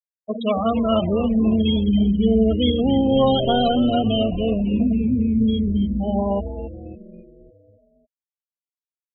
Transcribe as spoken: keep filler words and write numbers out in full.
أطعمهم من جوع وآمنهم من خوف